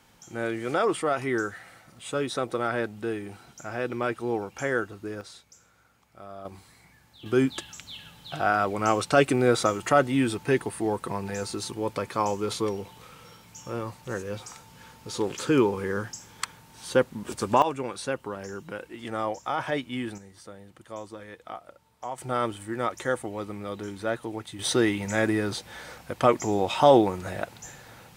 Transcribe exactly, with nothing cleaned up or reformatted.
Now you'll notice right here, I'll show you something I had to do. I had to make a little repair to this um, boot. Uh, when I was taking this, I was tried to use a pickle fork on this. This is what they call this little, well, there it is, this little tool here. It's a ball joint separator, but you know, I hate using these things because they I, oftentimes if you're not careful with them, they'll do exactly what you see, and that is they poked a little hole in that.